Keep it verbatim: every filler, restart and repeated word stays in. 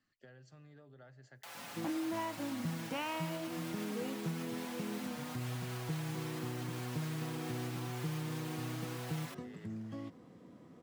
El sonido gracias a que